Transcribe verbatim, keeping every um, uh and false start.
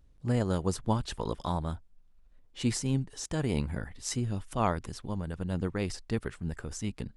Layla was watchful of Alma. She seemed studying her to see how far this woman of another race differed from the Kosekin.